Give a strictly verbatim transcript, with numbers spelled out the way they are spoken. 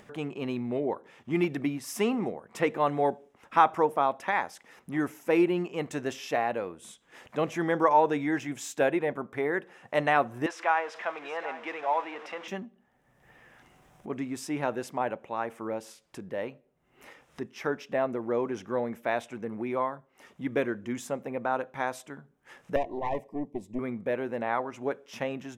working anymore. You need to be seen more, take on more high-profile tasks. You're fading into the shadows. Don't you remember all the years you've studied and prepared, and now this guy is coming in and getting all the attention? Well, do you see how this might apply for us today? The church down the road is growing faster than we are. You better do something about it, Pastor. That life group is doing better than ours. What changes